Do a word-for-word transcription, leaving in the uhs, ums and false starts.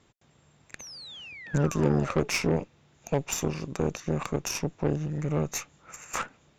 Нет, я не хочу обсуждать, я хочу поиграть в